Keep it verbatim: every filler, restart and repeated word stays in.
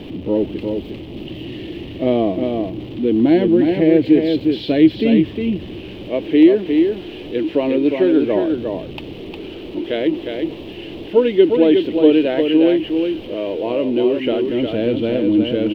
broke it. Broke it. Uh, uh, the Maverick, the Maverick has, has its, its safety, safety up here, up here in front in of the front trigger, of the guard. trigger guard. Okay, okay. Pretty good Pretty place good to place put it, to actually. Put it, actually. Uh, a lot of newer shotguns has that.